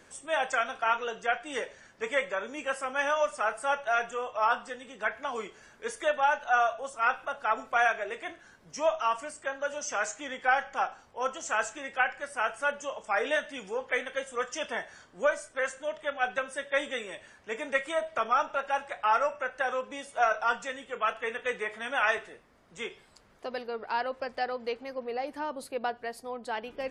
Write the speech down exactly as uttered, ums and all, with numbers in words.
उसमें अचानक आग लग जाती है। देखिए, गर्मी का समय है और साथ साथ जो आगजनी की घटना हुई, इसके बाद उस आग पर काबू पाया गया। लेकिन जो ऑफिस के अंदर जो शासकीय रिकॉर्ड था और जो शासकीय रिकॉर्ड के साथ साथ जो फाइलें थी वो कहीं ना कहीं सुरक्षित हैं, वो इस प्रेस नोट के माध्यम से कही गई हैं। लेकिन देखिए, तमाम प्रकार के आरोप प्रत्यारोप भी आगजनी के बाद कहीं ना कहीं देखने में आए थे। जी, तो बिल्कुल आरोप प्रत्यारोप देखने को मिला ही था। अब उसके बाद प्रेस नोट जारी कर